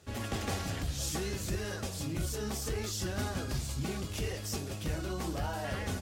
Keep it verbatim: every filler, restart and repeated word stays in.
Shizms, new sensations, new kicks in the candlelight.